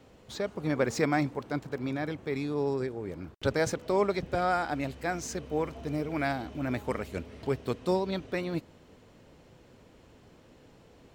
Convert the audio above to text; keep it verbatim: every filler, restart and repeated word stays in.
Porque me parecía más importante terminar el periodo de gobierno. Traté de hacer todo lo que estaba a mi alcance por tener una, una mejor región. He puesto todo mi empeño, mis